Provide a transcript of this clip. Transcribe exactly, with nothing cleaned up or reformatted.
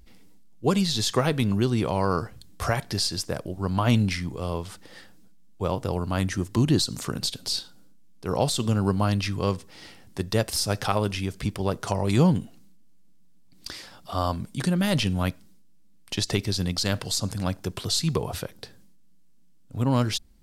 What he's describing really are practices that will remind you of, well, they'll remind you of Buddhism, for instance. They're also going to remind you of the depth psychology of people like Carl Jung. Um, you can imagine, like, just take as an example something like the placebo effect. We don't understand